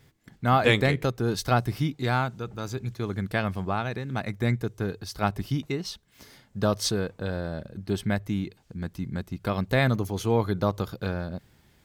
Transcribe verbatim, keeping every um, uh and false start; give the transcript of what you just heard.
Nou, denk ik denk ik. dat de strategie... Ja, dat, daar zit natuurlijk een kern van waarheid in. Maar ik denk dat de strategie is dat ze uh, dus met die, met, die, met die quarantaine ervoor zorgen dat er... Uh,